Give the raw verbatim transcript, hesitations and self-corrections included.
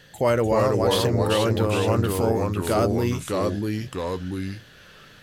quite a while. Quite a watched while. him watched grow him into a wonderful, wonderful, godly, godly, godly